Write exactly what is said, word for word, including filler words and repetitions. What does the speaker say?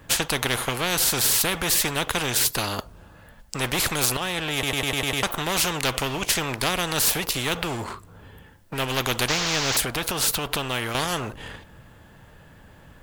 Нашите грехове със себе си на кръста. Не бихме знаели как можем да получим дара на Светия Дух, но благодарение на свидетелството на Йоанн